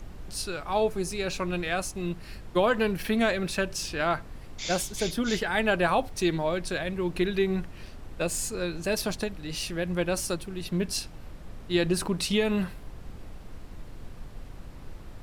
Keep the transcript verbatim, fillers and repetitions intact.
auf. Ich sehe ja schon den ersten goldenen Finger im Chat. Ja, das ist natürlich einer der Hauptthemen heute. Andrew Gilding. Das äh, selbstverständlich werden wir das natürlich mit ihr diskutieren.